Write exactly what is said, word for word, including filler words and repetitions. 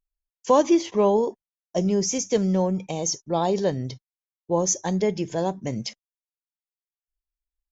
For this role, a new system known as Ryland was under development.